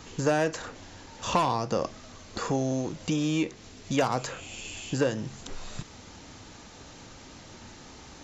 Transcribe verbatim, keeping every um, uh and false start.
that hard to diet then.